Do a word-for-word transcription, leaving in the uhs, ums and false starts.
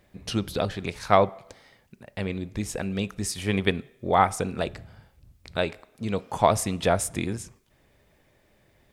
troops to actually help, I mean, with this and make this situation even worse and like, like, you know, cause injustice.